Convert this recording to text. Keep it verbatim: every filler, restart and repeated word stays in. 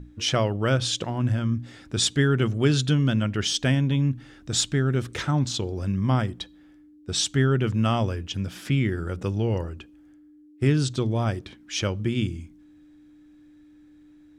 shall rest on him, the spirit of wisdom and understanding, the spirit of counsel and might, the spirit of knowledge and the fear of the Lord. His delight shall be